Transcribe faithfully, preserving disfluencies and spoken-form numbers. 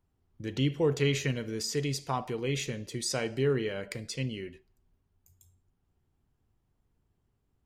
The deportation of the city's population to Siberia continued.